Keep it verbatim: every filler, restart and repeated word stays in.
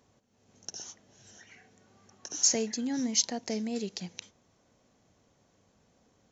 соединенные штаты америки